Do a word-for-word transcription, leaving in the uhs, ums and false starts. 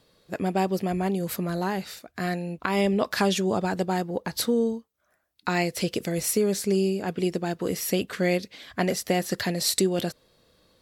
that my Bible is my manual for my life, and I am not casual about the Bible at all. I take it very seriously. I believe the Bible is sacred and it's there to kind of steward us.